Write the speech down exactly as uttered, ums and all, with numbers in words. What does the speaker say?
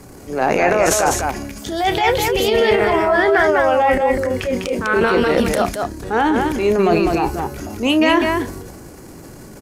இடம் இருக்கா? சில டைம்ஸ் லீவ் இருக்கும்போது நாங்க விளையாடுவோம் கிரிக்கெட். ஆனா மகிதோ. ஆ நீங்க மகிதோ. நீங்க